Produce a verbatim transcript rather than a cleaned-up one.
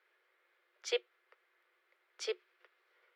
Chip, chip.